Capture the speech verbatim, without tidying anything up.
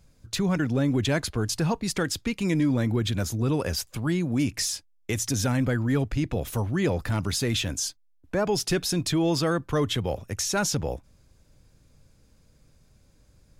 two hundred language experts to help you start speaking a new language in as little as three weeks. It's designed by real people for real conversations. Babbel's tips and tools are approachable, accessible,